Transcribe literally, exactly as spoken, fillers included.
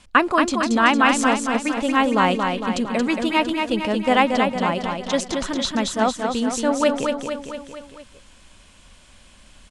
I'm going, I'm to, going deny to deny myself everything I like, like and do everything, everything I can think of that I don't like, like just to punish myself for being so wicked.